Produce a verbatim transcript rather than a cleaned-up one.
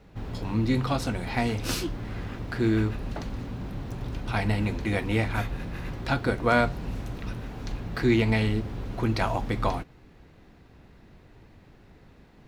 ผมยื่นข้อเสนอให้คือภายในหนึ่งเดือนนี้ครับถ้าเกิดว่าคือยังไงคุณจะออกไปก่อน